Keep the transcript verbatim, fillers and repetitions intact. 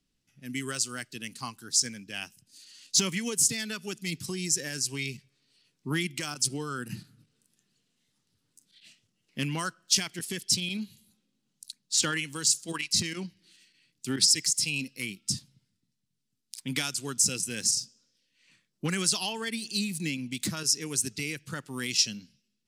and be resurrected and conquer sin and death. So if you would stand up with me, please, as we read God's word. In Mark chapter fifteen, starting in verse forty-two through sixteen eight. And God's word says this: When it was already evening, because it was the day of preparation,